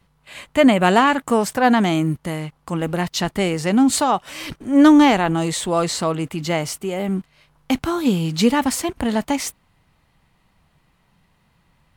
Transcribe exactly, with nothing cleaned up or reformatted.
Teneva l'arco stranamente, con le braccia tese, non so, non erano i suoi soliti gesti, e, e poi girava sempre la testa